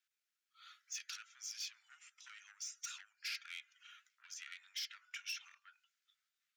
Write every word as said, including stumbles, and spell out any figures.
Sie treffen sich im Hofbräuhaus Traunstein, wo sie einen Stammtisch haben.